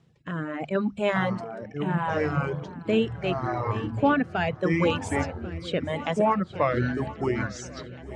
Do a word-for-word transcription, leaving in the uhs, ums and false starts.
Uh, and and uh, they they they quantified the waste shipment as quantified the waste.